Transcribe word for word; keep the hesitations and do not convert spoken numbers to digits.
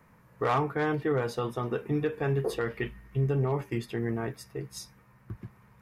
Brown currently wrestles on the independent circuit in the Northeastern United States.